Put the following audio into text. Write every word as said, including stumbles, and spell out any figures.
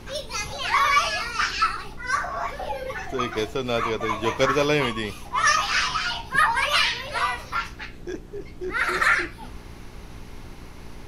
तो कैसा नाच करता है जो कर चला है मुझे